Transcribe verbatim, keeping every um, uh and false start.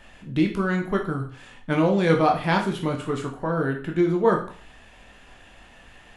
deeper and quicker, and only about half as much was required to do the work.